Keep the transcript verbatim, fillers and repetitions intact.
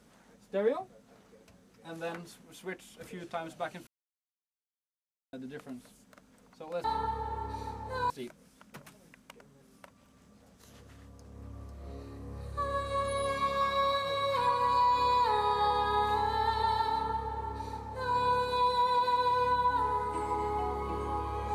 stereo, and then switch a few times back and forth. The difference. So let's see.